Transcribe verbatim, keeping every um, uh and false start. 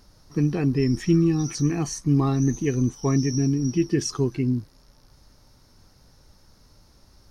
Abend, an dem Finja zum ersten Mal mit ihren Freundinnen in die Disco ging.